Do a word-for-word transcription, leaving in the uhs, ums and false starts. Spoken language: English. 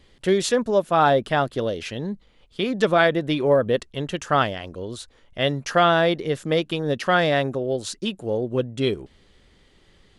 To simplify calculation, he divided the orbit into triangles and tried if making the triangles equal would do.